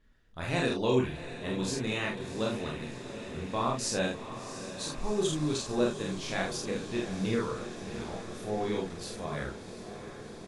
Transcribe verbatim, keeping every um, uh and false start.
I had it loaded and was in the act of leveling it, when Bob said, "Suppose we was to let them chaps get a bit nearer, you know, before we opens fire."